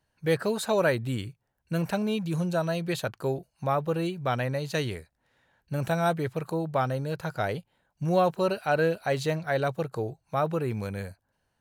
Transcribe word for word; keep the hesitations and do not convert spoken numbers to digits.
बेखौ सावराय दि नोंथांनि दिहुनजानाय बेसादखौ माबोरै बानायनाय जायो, नोंथाङा बेफोरखौ बानायनो थाखाय मुवाफोर आरो आइजें-आइलाफोरखौ माबोरै मोनो।